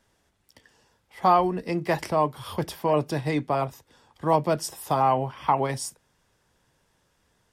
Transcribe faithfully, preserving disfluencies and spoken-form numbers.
Rhawn Ungellog Chwitffordd Deheubarth Roberts Thaw Hawys